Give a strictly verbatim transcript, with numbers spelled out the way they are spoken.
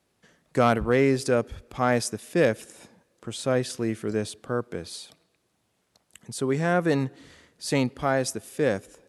God raised up Pius the Fifth precisely for this purpose. And so we have in Saint Pius the Fifth